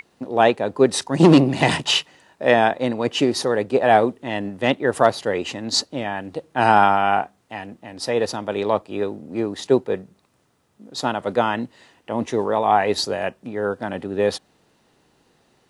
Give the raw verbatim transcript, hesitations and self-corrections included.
like a good screaming match uh, in which you sort of get out and vent your frustrations and uh, and and say to somebody, look, you you stupid son of a gun, don't you realize that you're going to do this?